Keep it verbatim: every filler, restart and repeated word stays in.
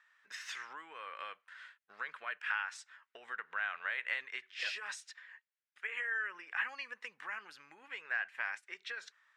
threw a, a rink-wide pass over to Brown, right? And it yep. just barely, I don't even think Brown was moving that fast. It just